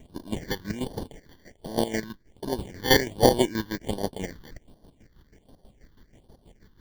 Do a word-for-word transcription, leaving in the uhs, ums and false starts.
interview, and it was very, very easy to attend.